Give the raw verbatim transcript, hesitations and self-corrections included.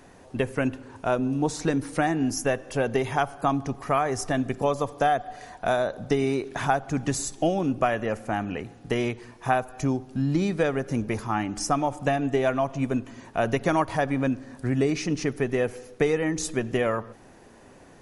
different uh, Muslim friends that uh, they have come to Christ, and because of that uh, they had to disown by their family. They have to leave everything behind. Some of them, they are not even uh, they cannot have even relationship with their parents, with their